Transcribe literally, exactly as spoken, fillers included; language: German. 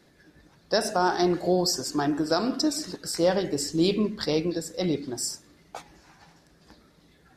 Das war ein großes, mein gesamtes bisheriges Leben prägendes Erlebnis.